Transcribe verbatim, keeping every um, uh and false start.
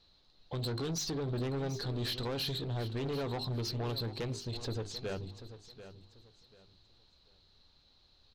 Unter günstigen Bedingungen kann die Streuschicht innerhalb weniger Wochen bis Monate gänzlich zersetzt werden.